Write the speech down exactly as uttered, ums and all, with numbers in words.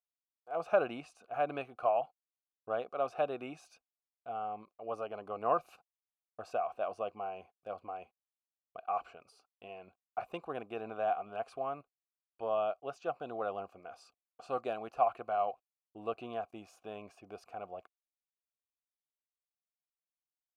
I was headed east. I had to make a call, right? But I was headed east. Um, was I going to go north or south? That was like my that was my my options. And I think we're going to get into that on the next one. But let's jump into what I learned from this. So again, we talked about looking at these things through this kind of like